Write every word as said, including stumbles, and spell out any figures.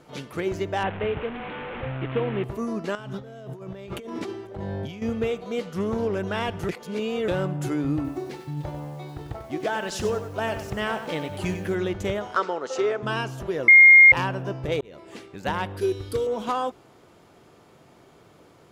and crazy about bacon. You told me food, not love, we're making. You make me drool and my dreams near come true. You got a short flat snout and a cute curly tail. I'm gonna share my swill out of the pail, 'cause I could go hog